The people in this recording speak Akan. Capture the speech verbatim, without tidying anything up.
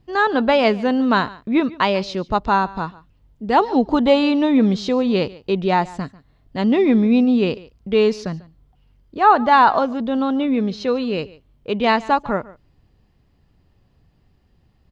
na no bɛyɛ zen ma wim ayɛhyew papaapa. Da mukuda yi no wim hyew yɛ aduasa, na no wim win yɛ deson. Yaw da a ozudu no no wim hyew yɛ aduasa kor.